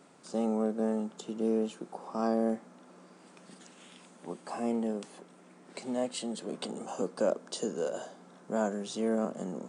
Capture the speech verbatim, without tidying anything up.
thing we're going to do is require what kind of connections we can hook up to the router zero, and